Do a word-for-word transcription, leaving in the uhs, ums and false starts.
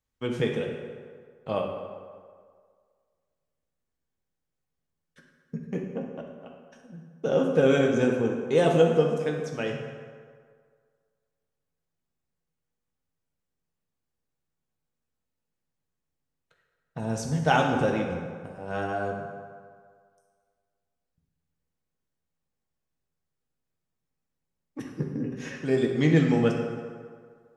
بالفكرة. اه. طب تمام زي الفل. ايه افلام طب بتحب تسمعيها؟ آه سمعت عنه تقريبا. آه. ليه ليه؟ مين الممثل؟